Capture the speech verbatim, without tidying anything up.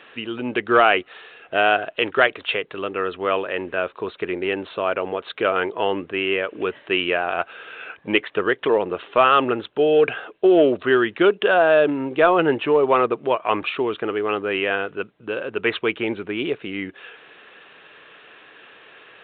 Linda Gray. Uh, and great to chat to Linda as well, and uh, of course getting the insight on what's going on there with the uh, next director on the Farmlands board. All very good. Um, go and enjoy one of the what I'm sure is going to be one of the uh, the, the the best weekends of the year for you